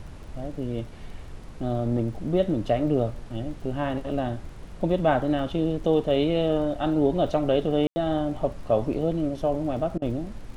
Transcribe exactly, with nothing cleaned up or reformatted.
Đấy, thì uh, mình cũng biết mình tránh được. Đấy. Thứ hai nữa là không biết bà thế nào chứ tôi thấy uh, ăn uống ở trong đấy tôi thấy uh, hợp khẩu vị hơn so với ngoài Bắc mình ấy.